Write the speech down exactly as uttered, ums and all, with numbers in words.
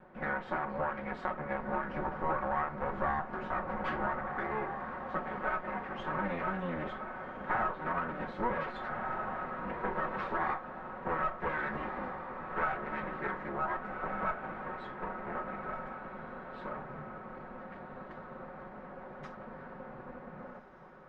Your sound warning is something that warns you before an alarm goes off or something. If you want to create something about the interest. So many unused files not in this list. You click on the slot, put it up there, and you can grab it in here if you want. Come back and fix it, but you don't need that. So.